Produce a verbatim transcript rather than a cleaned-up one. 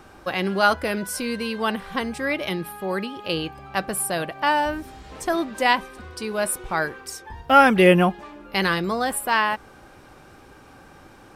And welcome to the one hundred forty-eighth episode of Till Death Do Us Part. I'm Daniel. And I'm Melissa.